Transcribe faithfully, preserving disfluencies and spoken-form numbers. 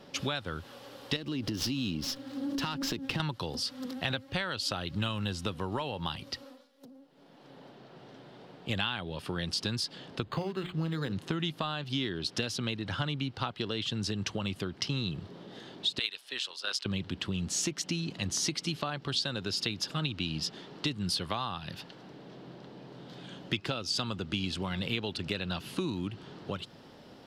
weather, deadly disease, toxic chemicals, and a parasite known as the varroa mite. In Iowa, for instance, the coldest winter in thirty-five years decimated honeybee populations in twenty thirteen. State officials estimate between sixty and sixty-five percent of the state's honeybees didn't survive. Because some of the bees weren't able to get enough food, what